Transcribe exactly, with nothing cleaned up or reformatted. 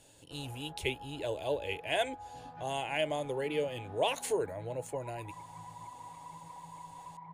E V K E L L A M. Uh, I am on the radio in Rockford on one oh four point nine.